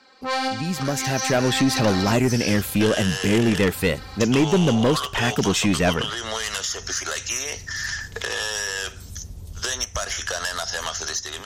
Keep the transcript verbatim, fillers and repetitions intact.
These must-have travel shoes have a lighter-than-air feel and barely-there fit that made them the most packable shoes ever. Δεν υπάρχει κανένα θέμα αυτή τη στιγμή.